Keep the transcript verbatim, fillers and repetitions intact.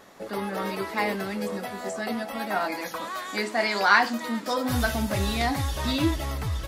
pelo meu amigo Caio Nunes, meu professor e meu coreógrafo. Eu estarei lá junto com todo mundo da companhia e